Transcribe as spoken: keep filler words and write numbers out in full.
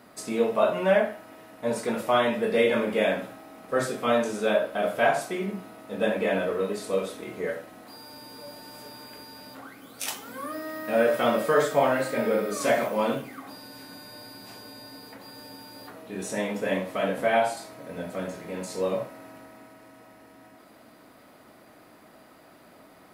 steel button there, and it's going to find the datum again. First it finds it at, at a fast speed, and then again at a really slow speed here. Now that I found the first corner, it's going to go to the second one. Do the same thing, find it fast, and then finds it again slow.